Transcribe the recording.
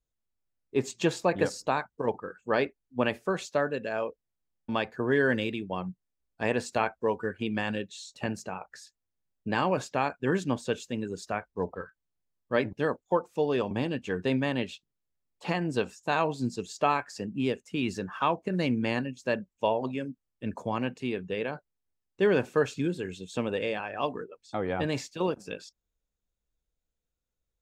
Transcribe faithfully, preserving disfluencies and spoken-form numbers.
It's just like yep. a stockbroker, right? When I first started out my career in eighty-one, I had a stockbroker. He managed ten stocks. Now a stock, there is no such thing as a stockbroker, right? Mm-hmm. They're a portfolio manager. They manage tens of thousands of stocks and E F Ts. And how can they manage that volume and quantity of data? They were the first users of some of the A I algorithms. Oh, yeah. And they still exist.